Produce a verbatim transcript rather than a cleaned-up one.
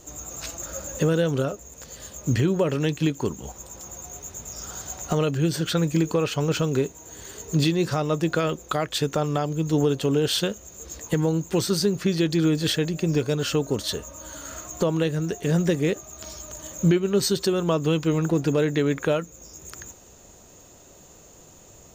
এবারে আমরা ভিউ বাটনে ক্লিক করব। আমরা ভিউ সেকশানে ক্লিক করার সঙ্গে সঙ্গে যিনি খানাতি কাটছে তার নাম কিন্তু উপরে চলে এসছে এবং প্রসেসিং ফি যেটি রয়েছে সেটি কিন্তু এখানে শো করছে। তো আমরা এখান এখান থেকে বিভিন্ন সিস্টেমের মাধ্যমে পেমেন্ট করতে পারি, ডেবিট কার্ড,